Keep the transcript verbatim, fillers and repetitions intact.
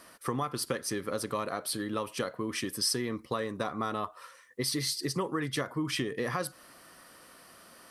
from my perspective, as a guy that absolutely loves Jack Wilshere, to see him play in that manner, it's just it's not really Jack Wilshere. It has